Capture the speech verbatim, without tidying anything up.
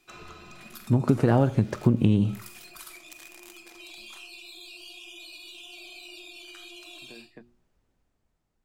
ممكن في الاول كانت تكون ايه؟